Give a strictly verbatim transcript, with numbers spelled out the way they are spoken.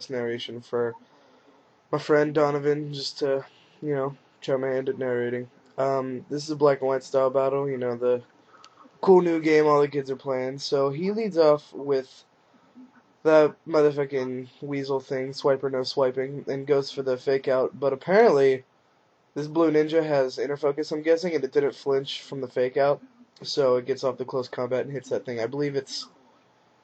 narration for my friend Donovan, just to, you know, try my hand at narrating. Um, this is a black and white style battle, you know, the cool new game all the kids are playing. So he leads off with the motherfucking weasel thing, swiper no swiping, and goes for the fake out, but apparently this blue ninja has inner focus, I'm guessing, and it didn't flinch from the fake out, so it gets off the close combat and hits that thing. I believe it's